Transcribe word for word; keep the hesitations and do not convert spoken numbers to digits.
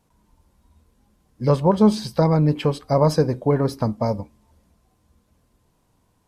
Los bolsos estaban hechos a base de cuero estampado.